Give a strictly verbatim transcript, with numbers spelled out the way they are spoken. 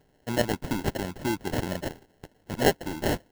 another tool that will improve this another. Another tool that